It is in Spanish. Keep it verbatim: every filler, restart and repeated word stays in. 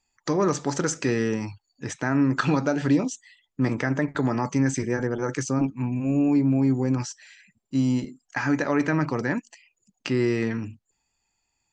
Todos los postres que están como tal fríos, me encantan como no tienes idea, de verdad que son muy, muy buenos. Y ah, ahorita, ahorita me acordé que